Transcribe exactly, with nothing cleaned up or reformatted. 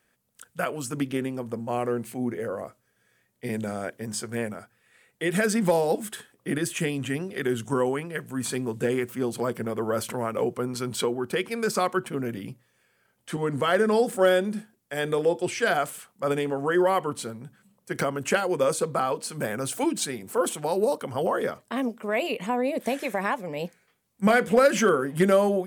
That was the beginning of the modern food era in uh, in Savannah. It has evolved. It is changing. It is growing. Every single day it feels like another restaurant opens. And so we're taking this opportunity to invite an old friend and a local chef by the name of Ray Robertson to come and chat with us about Savannah's food scene. First of all, welcome. How are you? I'm great. How are you? Thank you for having me. My pleasure. You know,